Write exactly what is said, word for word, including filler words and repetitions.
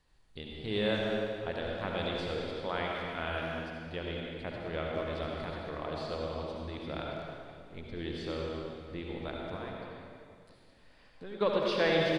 In here, I don't have any, so it's blank, and the only category I've got is uncategorized, so I want to leave that included, so leave all that blank. Then we've got the change